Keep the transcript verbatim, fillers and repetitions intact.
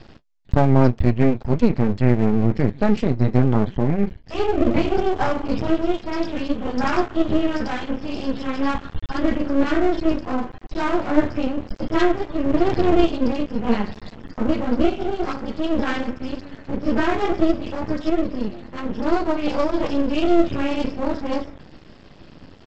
정말 대중 고지된 제를 모두 잠시 대변하소. In the beginning of the twentieth century, the last Imperial dynasty in China, under the commandership of Shao Erqing, attempted to militarily invade Tibet. With the weakening of the Qing dynasty, the Tibetans seized the opportunity and drove away all the invading Chinese forces